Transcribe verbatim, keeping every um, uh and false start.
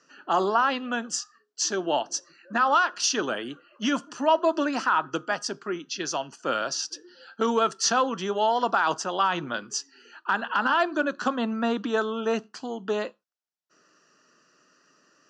Alignment to what? Now, actually, you've probably had the better preachers on first who have told you all about alignment. And, and I'm going to come in maybe a little bit